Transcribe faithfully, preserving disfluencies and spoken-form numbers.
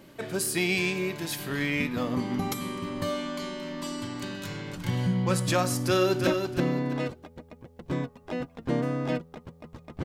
Perceived as freedom was just a